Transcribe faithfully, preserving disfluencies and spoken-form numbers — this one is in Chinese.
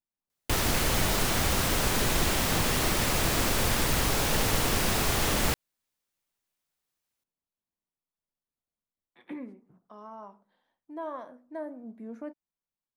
哦，那那你比如说。